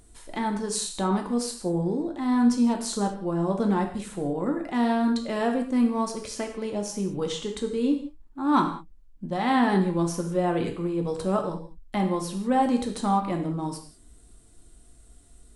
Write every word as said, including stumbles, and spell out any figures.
and his stomach was full, and he had slept well the night before, and everything was exactly as he wished it to be, ah, then he was a very agreeable turtle, and was ready to talk in the most